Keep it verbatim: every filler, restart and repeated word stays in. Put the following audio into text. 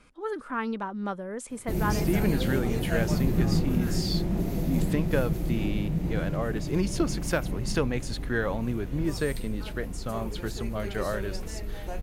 I wasn't crying about mothers, he said rather. Stephen is really interesting because he's, you think of the, you know, an artist, and he's still successful. He still makes his career only with music, and he's written songs for some larger artists.